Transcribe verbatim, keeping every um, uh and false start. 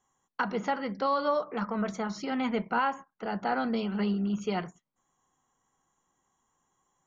A pesar de todo, las conversaciones de paz trataron de reiniciarse.